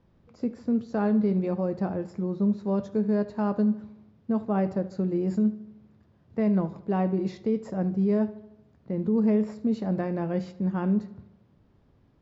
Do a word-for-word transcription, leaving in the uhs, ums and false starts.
siebzigsten Psalm, den wir heute als Losungswort gehört haben, noch weiter zu lesen. Dennoch bleibe ich stets an dir, denn du hältst mich an deiner rechten Hand.